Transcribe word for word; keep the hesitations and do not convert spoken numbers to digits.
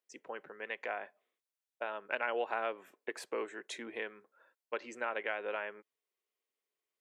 he's a point per minute guy. Um, and I will have exposure to him, but he's not a guy that I'm